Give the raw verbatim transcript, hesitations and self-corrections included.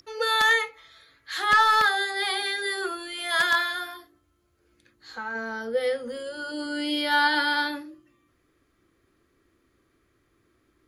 my hallelujah, hallelujah.